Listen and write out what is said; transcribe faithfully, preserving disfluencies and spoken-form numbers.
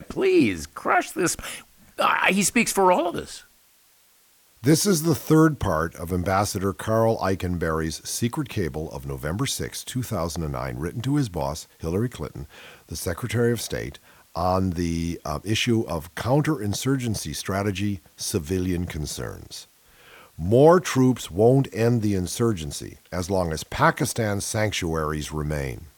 Please, crush this. Uh, he speaks for all of us. This is the third part of Ambassador Carl Eikenberry's secret cable of November sixth, two thousand nine, written to his boss, Hillary Clinton, the Secretary of State, on the uh, issue of counterinsurgency strategy, civilian concerns. More troops won't end the insurgency as long as Pakistan's sanctuaries remain.